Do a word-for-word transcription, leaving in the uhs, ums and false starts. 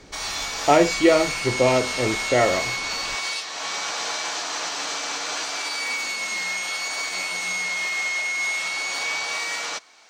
Aisha, Jabbat, and Farah.